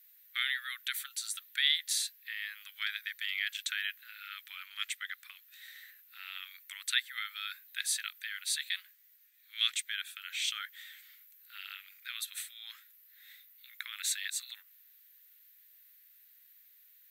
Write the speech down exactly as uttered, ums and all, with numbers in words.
Only real difference is the beads and the way that they're being agitated uh, by a much bigger pump. Um, but I'll take you over that setup there in a second. Much better finish. So um, that was before. You can kind of see it's a little